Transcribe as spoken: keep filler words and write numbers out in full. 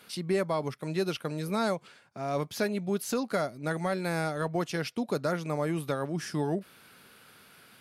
себе, бабушкам, дедушкам, не знаю. В описании будет ссылка, нормальная рабочая штука, даже на мою здоровущую руку.